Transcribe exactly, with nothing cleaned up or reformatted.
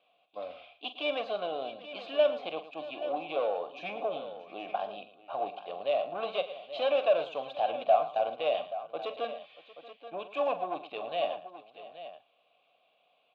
네. 이 게임에서는 이슬람 세력 쪽이 오히려 주인공을 많이 하고 있기 때문에 물론 이제 시나리오에 따라서 조금씩 다릅니다. 다른데 어쨌든 요쪽을 보고 있기 때문에